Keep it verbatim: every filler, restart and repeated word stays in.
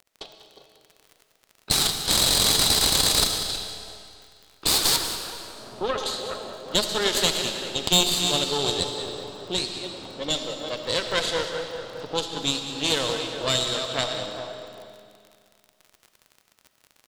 Just for your safety, in case you want to go with it, please remember that the air pressure is supposed to be zero while you're traveling.